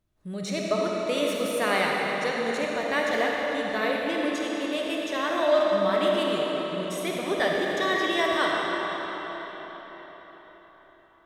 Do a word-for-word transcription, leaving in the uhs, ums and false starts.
मुझे बहुत तेज गुस्सा आया जब मुझे पता चला कि गाइड ने मुझे किले के चारों ओर घुमाने के लिए मुझसे बहुत अधिक चार्ज लिया था।